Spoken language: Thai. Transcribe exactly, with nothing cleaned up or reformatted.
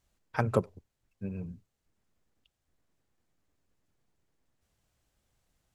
พันกว่าอืม